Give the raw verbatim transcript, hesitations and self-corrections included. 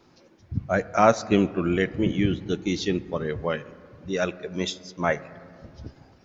I asked him to let me use the kitchen for a while. The alchemist smiled.